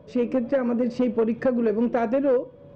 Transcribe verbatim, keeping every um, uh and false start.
সেই ক্ষেত্রে আমাদের সেই পরীক্ষাগুলো এবং তাদেরও